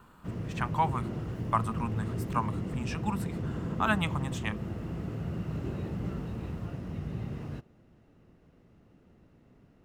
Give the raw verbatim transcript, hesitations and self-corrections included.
ściankowych, bardzo trudnych, stromych finiszy górskich, ale niekoniecznie